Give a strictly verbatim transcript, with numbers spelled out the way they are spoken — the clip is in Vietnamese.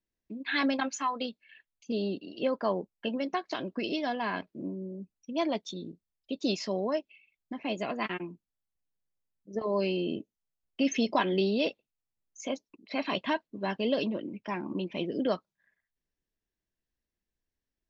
hai mươi năm sau đi, thì yêu cầu cái nguyên tắc chọn quỹ đó là ừm, thứ nhất là chỉ cái chỉ số ấy nó phải rõ ràng, rồi cái phí quản lý ấy sẽ sẽ phải thấp, và cái lợi nhuận càng mình phải giữ được.